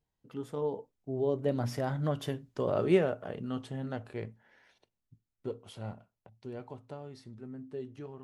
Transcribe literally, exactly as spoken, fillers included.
Incluso hubo demasiadas noches, todavía hay noches en las que, o sea, estoy acostado y simplemente lloro